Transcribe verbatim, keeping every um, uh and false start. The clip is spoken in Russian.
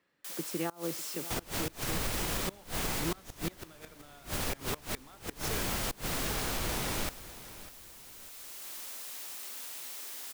потерялась. Ну, у нас нет, наверное, прям жесткой матрицы.